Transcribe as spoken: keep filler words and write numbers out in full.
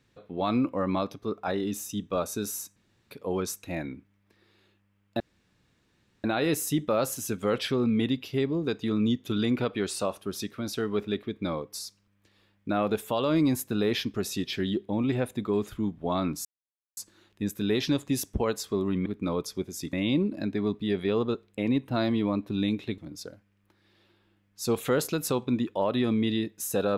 one or multiple I A C buses O S ten. An I A C bus is a virtual MIDI cable that you'll need to link up your software sequencer with Liquid Notes. Now, the following installation procedure you only have to go through once. The installation of these ports will remove Liquid Notes with a main, and they will be available anytime you want to link Liquid Sequencer. So first, let's open the Audio MIDI Setup